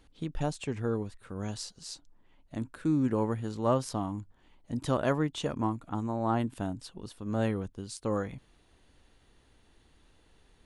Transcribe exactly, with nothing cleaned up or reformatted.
He pestered her with caresses and cooed over his love song until every chipmunk on the line fence was familiar with his story.